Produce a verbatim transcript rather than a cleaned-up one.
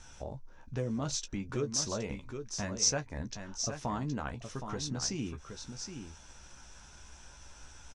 there must be good sleighing, and second, a fine night for Christmas Eve.